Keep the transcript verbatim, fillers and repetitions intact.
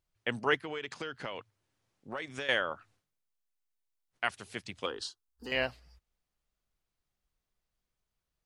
and breakaway to clear coat right there after fifty plays. Yeah.